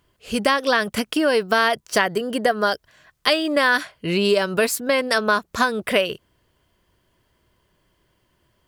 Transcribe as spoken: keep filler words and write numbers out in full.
ꯍꯤꯗꯥꯛ ꯂꯥꯡꯊꯛꯀꯤ ꯑꯣꯏꯕ ꯆꯥꯗꯤꯡꯒꯤꯗꯃꯛ ꯑꯩꯅ ꯔꯤꯏꯝꯕꯔꯁꯃꯦꯟꯠ ꯑꯃ ꯐꯪꯈ꯭ꯔꯦ꯫